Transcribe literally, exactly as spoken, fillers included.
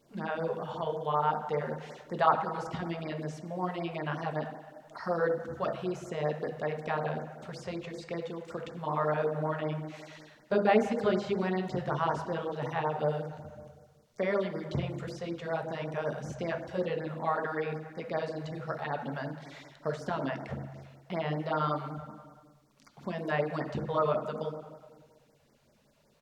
No, a whole lot. There, the doctor was coming in this morning, and I haven't heard what he said, but they've got a procedure scheduled for tomorrow morning. But basically, she went into the hospital to have a fairly routine procedure, I think, a stent put in an artery that goes into her abdomen, her stomach. And um, when they went to blow up the